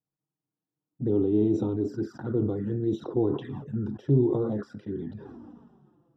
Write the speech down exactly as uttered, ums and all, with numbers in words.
Their liaison is discovered by Henry's court and the two are executed.